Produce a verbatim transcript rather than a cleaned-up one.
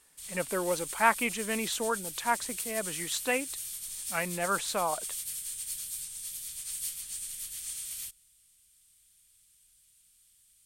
And if there was a package of any sort in the taxi cab, as you state, I never saw it.